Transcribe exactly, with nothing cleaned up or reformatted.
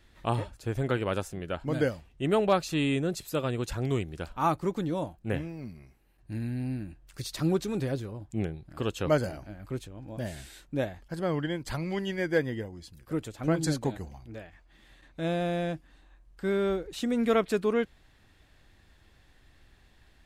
아, 제 생각이 맞았습니다. 뭔데요? 네. 이명박 씨는 집사가 아니고 장노입니다. 아, 그렇군요. 네. 음, 음 그치, 장모쯤은 돼야죠. 네, 그렇죠. 맞아요. 네, 그렇죠. 뭐. 네. 네. 하지만 우리는 장문인에 대한 얘기를 하고 있습니다. 그렇죠. 프란치스코 교황. 네. 에, 그 시민결합제도를